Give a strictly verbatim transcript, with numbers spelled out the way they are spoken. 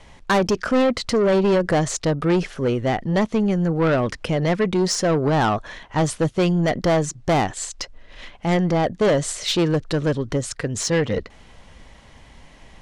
I declared to Lady Augusta briefly that nothing in the world can ever do so well as the thing that does best, and at this she looked a little disconcerted.